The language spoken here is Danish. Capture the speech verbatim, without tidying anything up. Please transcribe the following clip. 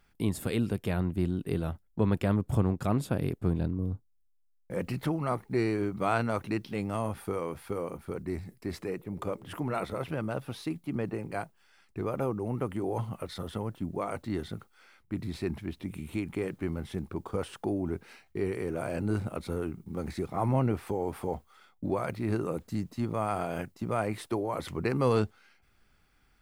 ens forældre gerne vil, eller hvor man gerne vil prøve nogle grænser af på en eller anden måde? Ja, det tog nok, det var nok lidt længere, før, før, før det, det stadium kom. Det skulle man altså også være meget forsigtig med dengang. Det var der jo nogen, der gjorde. Altså, så var de uartige, og så blev de sendt, hvis det gik helt galt, blev man sendt på kostskole eller andet. Altså, man kan sige, rammerne for, for uartigheder, de, de, var, de var ikke store. Altså, på den måde